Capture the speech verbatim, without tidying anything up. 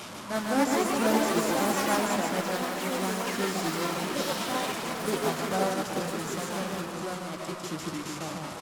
Number six is Oscar seven one three zero. Date of birth twenty-second April nineteen fifty-four.